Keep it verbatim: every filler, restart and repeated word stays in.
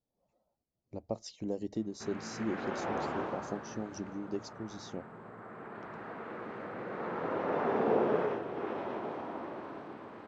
La particularité de celles-ci est qu'elles sont créées en fonction du lieu d'exposition.